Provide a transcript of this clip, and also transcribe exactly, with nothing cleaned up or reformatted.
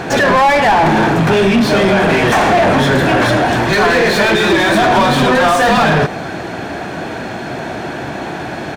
Mister Royda. He's saying that. He said he asked questions outside.